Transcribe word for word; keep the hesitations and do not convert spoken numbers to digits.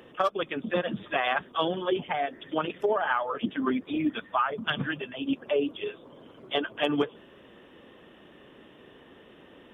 Public and Senate staff only had twenty-four hours to review the five hundred eighty pages, and, and with